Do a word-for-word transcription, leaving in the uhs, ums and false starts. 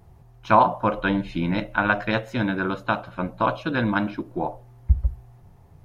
Ciò portò infine alla creazione dello stato fantoccio del Manchukuo.